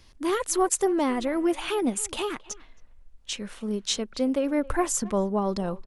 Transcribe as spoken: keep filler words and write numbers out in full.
That's what's the matter with Hannah's cat," cheerfully chipped in the irrepressible Waldo.